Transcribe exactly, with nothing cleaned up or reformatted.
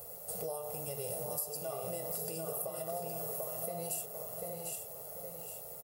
blocking it in. This is not meant to be the final finish. Finish.